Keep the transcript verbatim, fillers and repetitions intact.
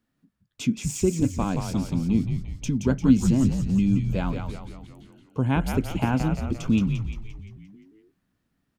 to signify something new, to represent new values. Perhaps the chasm between